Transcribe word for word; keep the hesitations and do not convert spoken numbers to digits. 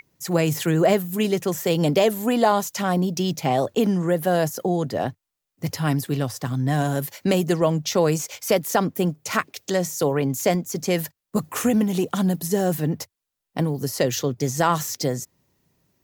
its way through every little thing and every last tiny detail in reverse order. The times we lost our nerve, made the wrong choice, said something tactless or insensitive, were criminally unobservant, and all the social disasters.